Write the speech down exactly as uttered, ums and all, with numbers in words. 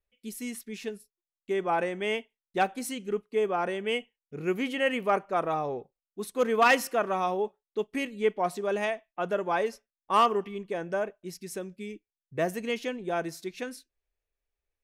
किसी स्पीशीज के बारे में या किसी ग्रुप के बारे में रिविजनरी वर्क कर रहा हो, उसको रिवाइज कर रहा हो, तो फिर ये पॉसिबल है। अदरवाइज आम रूटीन के अंदर इस किस्म की डेजिग्नेशन या रिस्ट्रिक्शंस